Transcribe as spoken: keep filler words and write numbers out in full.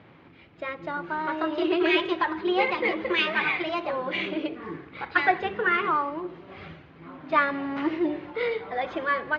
cha cho vai sao chị mai kia còn clear chẳng những mai còn clear chẳng sao chơi cái mai không chăm là chị mai